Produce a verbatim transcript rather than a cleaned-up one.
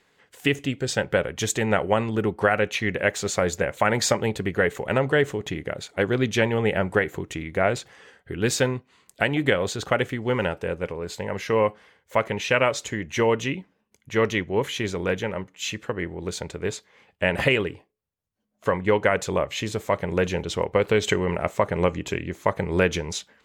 fifty percent better just in that one little gratitude exercise there, finding something to be grateful. And I'm grateful to you guys. I really genuinely am grateful to you guys who listen. And you girls, there's quite a few women out there that are listening. I'm sure fucking shout outs to Georgie, Georgie Wolf. She's a legend. I'm, she probably will listen to this. And Haley from Your Guide to Love. She's a fucking legend as well. Both those two women, I fucking love you too. You're fucking legends.